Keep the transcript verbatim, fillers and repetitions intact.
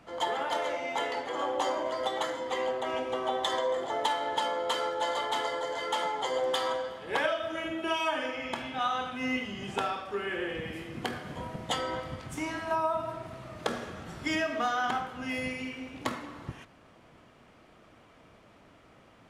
Every night on knees I pray, dear Lord, hear my plea.